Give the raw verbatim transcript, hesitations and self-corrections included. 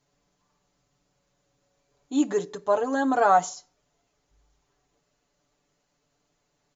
игорь тупорылая мразь